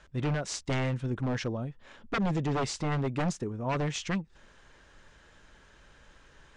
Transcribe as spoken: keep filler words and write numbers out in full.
They do not stand for the commercial life, but neither do they stand against it with all their strength.